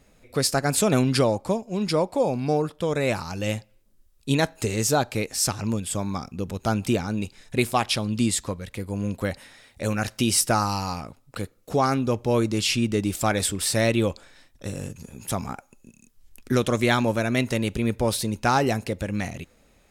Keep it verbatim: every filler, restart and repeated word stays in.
Questa canzone è un gioco, un gioco molto reale, in attesa che Salmo, insomma, dopo tanti anni rifaccia un disco, perché comunque è un artista che quando poi decide di fare sul serio, eh, insomma, lo troviamo veramente nei primi posti in Italia anche per merito.